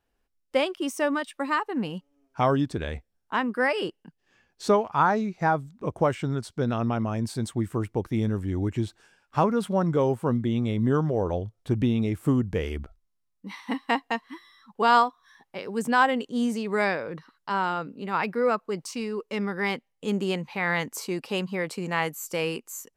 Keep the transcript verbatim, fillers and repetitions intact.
Thank you so much for having me. How are you today? I'm great. So I have a question that's been on my mind since we first booked the interview, which is, how does one go from being a mere mortal to being a food babe? Well, it was not an easy road. Um, you know, I grew up with two immigrant Indian parents who came here to the United States